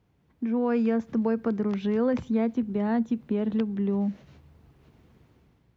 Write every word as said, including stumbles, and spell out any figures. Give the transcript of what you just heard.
джой я с тобой подружилась я тебя теперь люблю